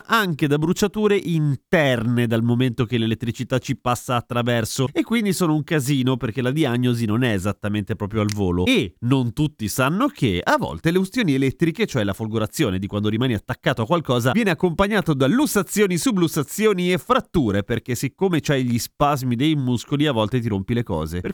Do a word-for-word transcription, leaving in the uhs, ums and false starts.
anche da bruciature interne dal momento che l'elettricità ci passa attraverso, e quindi sono un casino perché la diagnosi non è esattamente proprio al volo. E non tutti sanno che a volte le ustioni elettriche, cioè la folgorazione di quando rimani attaccato a qualcosa, viene accompagnato da lussazioni, sublussazioni e fratture, perché siccome c'hai gli spasmi dei muscoli a volte ti rompi le cose. Per